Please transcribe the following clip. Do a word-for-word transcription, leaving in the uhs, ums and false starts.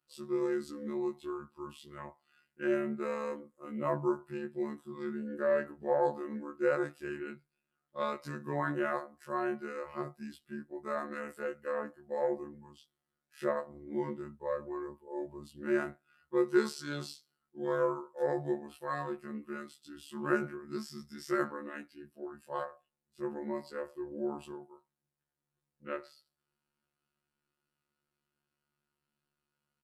civilians and military personnel. And uh, a number of people, including Guy Gabaldon, were dedicated uh, to going out and trying to hunt these people down. Matter of fact, Guy Gabaldon was shot and wounded by one of Oba's men. But this is where Oba was finally convinced to surrender. This is December nineteen forty-five, several months after the war's over. Next.